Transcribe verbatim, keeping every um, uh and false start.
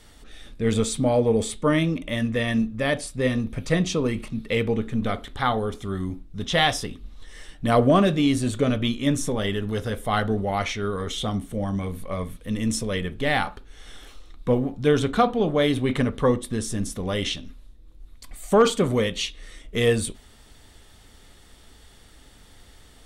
There's a small little spring, and then that's then potentially able to conduct power through the chassis. Now, one of these is going to be insulated with a fiber washer or some form of, of an insulative gap. But there's a couple of ways we can approach this installation. First of which is